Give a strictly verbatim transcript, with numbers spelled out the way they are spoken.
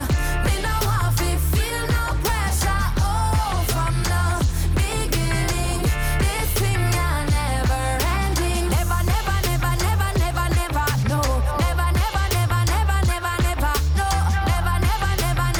Me no want to feel no pressure. Oh, from the beginning, this thing are never ending. Never, never, never, never, never, never, no. Never, never, never, never, never, never, no. Never, never, never,